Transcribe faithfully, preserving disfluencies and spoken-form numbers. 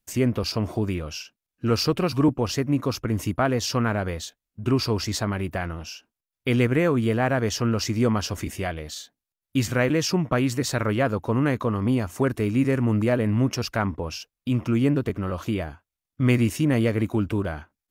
cientos son judíos. Los otros grupos étnicos principales son árabes, drusos y samaritanos. El hebreo y el árabe son los idiomas oficiales. Israel es un país desarrollado con una economía fuerte y líder mundial en muchos campos, incluyendo tecnología, medicina y agricultura.